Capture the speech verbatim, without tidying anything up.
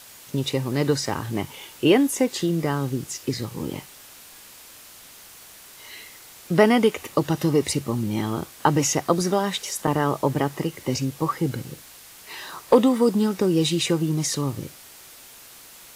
Ničeho nedosáhne, jen se čím dál víc izoluje. Benedikt opatovi připomněl, aby se obzvlášť staral o bratry, kteří pochybili. Odůvodnil to Ježíšovými slovy.